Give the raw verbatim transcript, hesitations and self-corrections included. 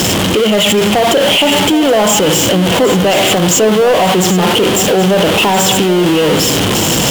it has reported hefty losses and pulled back from several of its markets over the past few years.